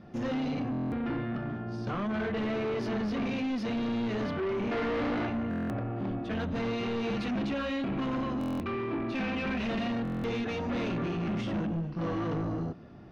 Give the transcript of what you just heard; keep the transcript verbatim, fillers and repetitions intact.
Summer days as easy as breathing. Turn a page in the giant book. Turn your head, baby, maybe you shouldn't look.